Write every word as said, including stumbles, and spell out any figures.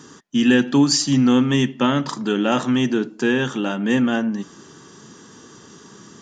Il est aussi nommé peintre de l'Armée de terre la même année.